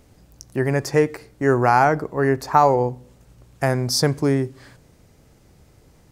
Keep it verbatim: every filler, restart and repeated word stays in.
You're going to take your rag or your towel and simply